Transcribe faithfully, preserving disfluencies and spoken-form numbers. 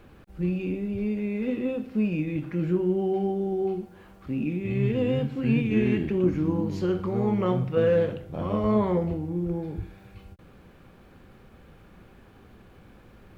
Priez, priez toujours, priez, priez toujours ce qu'on appelle amour.